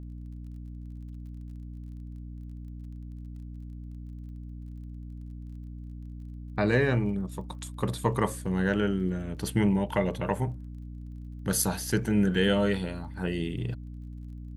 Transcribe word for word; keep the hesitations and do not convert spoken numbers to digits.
حاليا فكرت فكرت فترة في مجال ال- تصميم المواقع، لو تعرفه. بس حسيت ان ال إيه آي هي... هي...